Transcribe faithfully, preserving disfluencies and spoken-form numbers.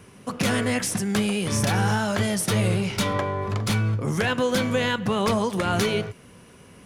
The guy next to me is out as day, rambled and rambled while he